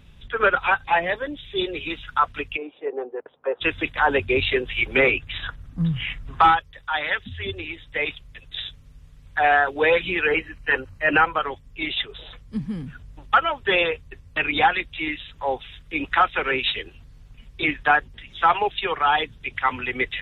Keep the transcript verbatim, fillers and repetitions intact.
I, I haven't seen his application and the specific allegations he makes, mm. but I have seen his statements uh, where he raises an, a number of issues. Mm-hmm. One of the, the realities of incarceration is that some of your rights become limited.